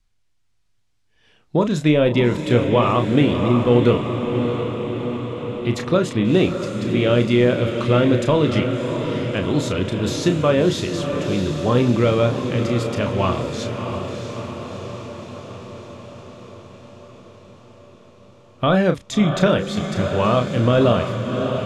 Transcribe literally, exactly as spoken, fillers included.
What does the idea of terroir mean in Bordeaux? It's closely linked to the idea of climatology and also to the symbiosis between the wine grower and his terroirs. I have two types of terroir in my life.